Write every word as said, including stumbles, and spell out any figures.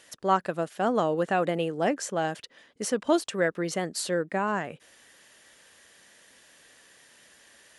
This block of Othello without any legs left is supposed to represent Sir Guy.